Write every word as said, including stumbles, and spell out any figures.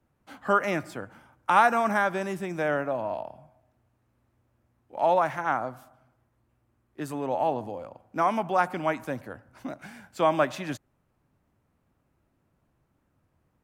Her answer, I don't have anything there at all. All I have is a little olive oil. Now, I'm a black and white thinker. So I'm like, she just